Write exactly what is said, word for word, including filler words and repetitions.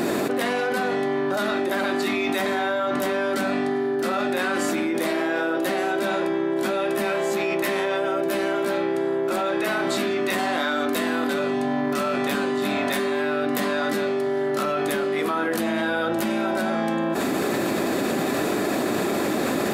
Down, up, up, down, G, down, down, up, up, down, C, down, down, up, up, down, C, down, down, up, up, down, G, down, down, up, up, down, G, down, down, up, up, down, A minor, down, down, up.